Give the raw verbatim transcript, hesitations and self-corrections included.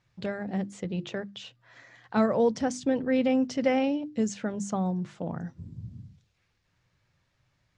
at City Church. Our Old Testament reading today is from Psalm four.